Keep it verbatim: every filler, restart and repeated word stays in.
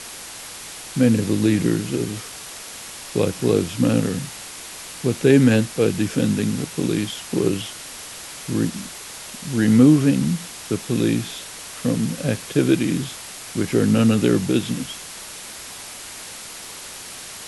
many of the leaders of Black Lives Matter. What they meant by defending the police was re removing the police from activities which are none of their business.